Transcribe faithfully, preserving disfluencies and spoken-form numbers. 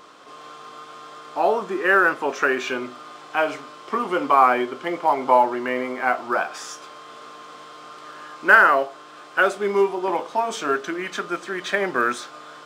all of the air infiltration as proven by the ping pong ball remaining at rest. Now, as we move a little closer to each of the three chambers,